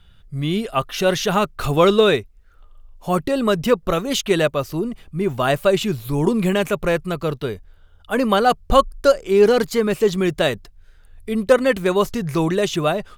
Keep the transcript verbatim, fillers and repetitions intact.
मी अक्षरशः खवळलोय! हॉटेलमध्ये प्रवेश केल्यापासून मी वाय फायशी जोडून घेण्याचा प्रयत्न करतोय आणि मला फक्त एररचे मेसेज मिळतायत. इंटरनेट व्यवस्थित जोडल्याशिवाय